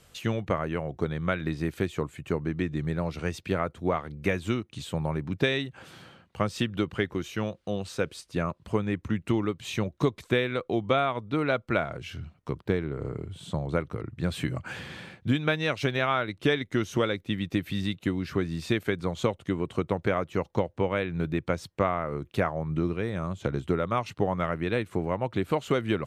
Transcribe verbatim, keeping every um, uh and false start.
Par ailleurs, on connaît mal les effets sur le futur bébé des mélanges respiratoires gazeux qui sont dans les bouteilles. Principe de précaution, on s'abstient. Prenez plutôt l'option cocktail au bar de la plage. Cocktail euh, sans alcool, bien sûr. D'une manière générale, quelle que soit l'activité physique que vous choisissez, faites en sorte que votre température corporelle ne dépasse pas quarante degrés. Hein, ça laisse de la marge. Pour en arriver là, il faut vraiment que l'effort soit violent.